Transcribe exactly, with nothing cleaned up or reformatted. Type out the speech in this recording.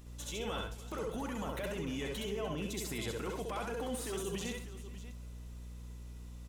Estima? Procure uma academia que realmente esteja preocupada com seus objetivos.